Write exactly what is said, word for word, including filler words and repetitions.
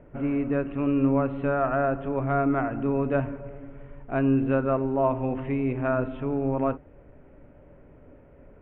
عديدة وساعاتها معدودة، أنزل الله فيها سورة